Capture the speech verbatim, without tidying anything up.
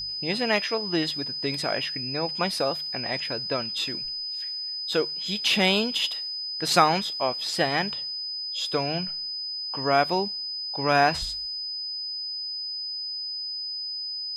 Here's an actual list with the things I actually know of myself and actually done too. So he changed the sounds of sand, stone, gravel, grass,